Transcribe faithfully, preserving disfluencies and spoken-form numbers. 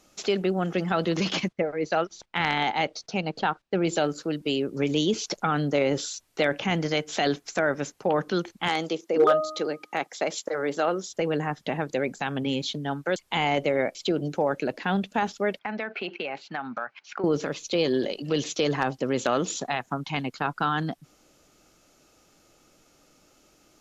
still be wondering how do they get their results. Uh, at ten o'clock, the results will be released on this, their candidate self-service portal. And if they want to access their results, they will have to have their examination numbers, uh, their student portal account password and their P P S number. Schools are still will still have the results uh, from ten o'clock on.